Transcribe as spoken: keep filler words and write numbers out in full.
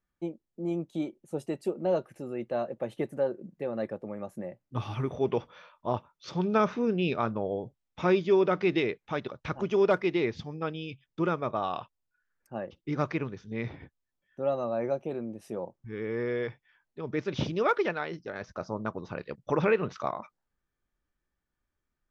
に人気、そしてちょ長く続いたやっぱ秘訣だではないかと思いますね。なるほど。あ、そんな風に、あの、パイ上だけで、パイとか卓はい。上だけで、そんなにドラマがはい。描けるんですね。ドラマが描けるんですよ。へえ。でも別に死ぬわけじゃないじゃないですか、そんなことされても。殺されるんですか？